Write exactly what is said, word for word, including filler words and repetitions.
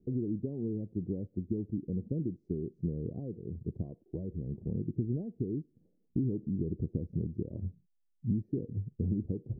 argue that we don't really have to address the guilty and offended scenario either, the top right-hand corner, because in that case, we hope you go to professional jail. You should, and we hope that